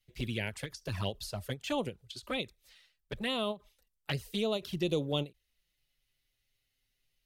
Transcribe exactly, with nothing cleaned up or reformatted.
pediatrics to help suffering children, which is great. But now I feel like he did a one